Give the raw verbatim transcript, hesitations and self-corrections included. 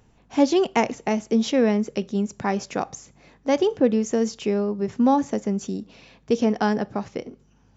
Hedging acts as insurance against price drops letting producers drill with more certainty they can earn a profit